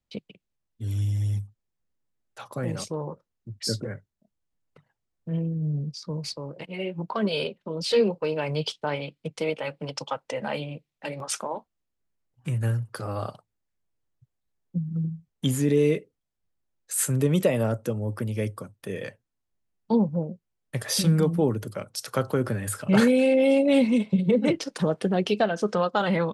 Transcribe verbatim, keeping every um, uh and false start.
ええ、高いな。そうそう。ろっぴゃくえん。うん、そうそう。えー、他に、その中国以外に行きたい、行ってみたい国とかってない、ありますか？え、なんか、うん。いずれ住んでみたいなって思う国が一個あって、うんうん。なんかシンガうんうん。ポールとかちょっとかっこよくないですか？ ええー、ちょっと待って、だけからちょっとわからへん